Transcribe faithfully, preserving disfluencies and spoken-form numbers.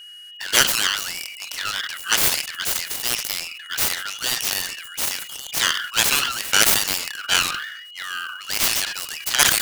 And that's when I really encountered diversity, diversity of thinking, diversity of religion, diversity of culture. I found really fascinating about your relationship building tech